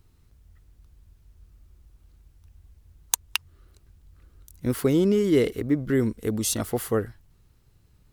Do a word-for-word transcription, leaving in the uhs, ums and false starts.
Mfonin yi yɛ Abibirem abusua foforɔ.